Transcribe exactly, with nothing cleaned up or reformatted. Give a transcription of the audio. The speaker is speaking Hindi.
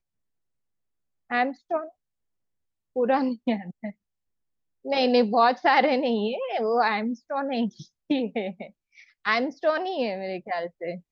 हैमस्टोन पूरा नहीं आता है। नहीं नहीं, बहुत सारे नहीं है वो, हैमस्टोन है ही है। हैमस्टोन ही है मेरे ख्याल से।